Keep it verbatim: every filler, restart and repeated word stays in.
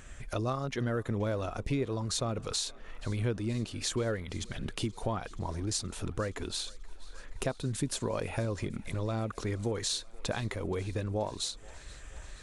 A large American whaler appeared alongside of us, and we heard the Yankee swearing at his men to keep quiet while he listened for the breakers. Captain Fitzroy hailed him in a loud, clear voice to anchor where he then was.